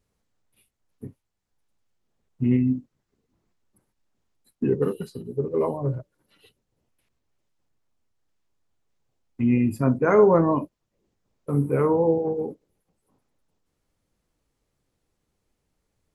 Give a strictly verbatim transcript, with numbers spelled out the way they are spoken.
Mm, yo creo que sí, yo creo que lo vamos a dejar. Y Santiago, bueno, Santiago,